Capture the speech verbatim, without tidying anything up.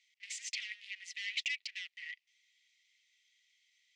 Missus Turningham is very strict about that.